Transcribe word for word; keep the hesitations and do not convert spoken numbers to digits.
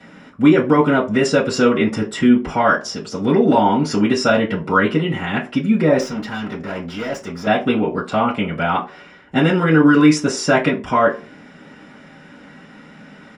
We have broken up this episode into two parts. It was a little long, so we decided to break it in half, give you guys some time to digest exactly what we're talking about, and then we're going to release the second part